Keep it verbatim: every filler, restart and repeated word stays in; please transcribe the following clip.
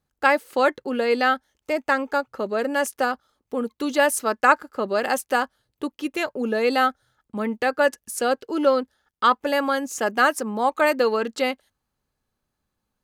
काय फट उलयलां तें तांकां खबर नासता पूण तुज्या स्वताक खबर आसता तूं कितें उलयलां म्हणटकच सत उलोवन आपलें मन सदांच मोकळें दवरचें